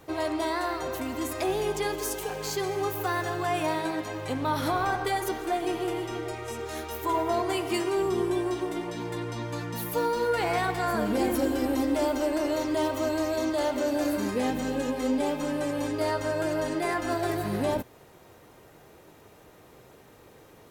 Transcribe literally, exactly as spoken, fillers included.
Right now, through this age of destruction, we'll find a way out. In my heart there's a place for only you. Forever, forever and ever and ever and ever, forever and ever and ever and ever, forever.